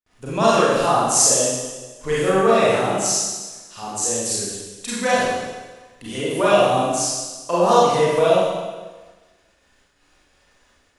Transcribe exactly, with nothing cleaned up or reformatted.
The mother of Hans said, "Whither away, Hans?" Hans answered, "To Gretel." "Behave well, Hans." "Oh, I'll behave well."